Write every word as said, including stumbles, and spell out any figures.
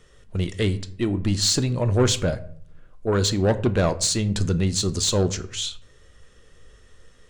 When he ate, it would be sitting on horseback, or as he walked about seeing to the needs of the soldiers.